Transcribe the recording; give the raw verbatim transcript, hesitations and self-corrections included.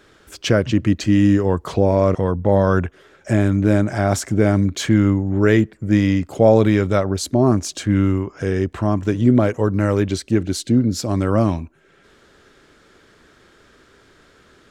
ChatGPT or Claude or Bard, and then ask them to rate the quality of that response to a prompt that you might ordinarily just give to students on their own.